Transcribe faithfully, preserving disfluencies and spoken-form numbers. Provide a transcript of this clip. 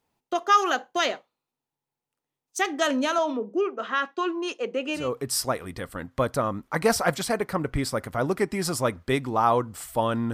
to kawla toya chaggal nyalawmo guldo ha tolni e degeri. So it's slightly different, but um I guess I've just had to come to peace. Like if I look at these as like big, loud, fun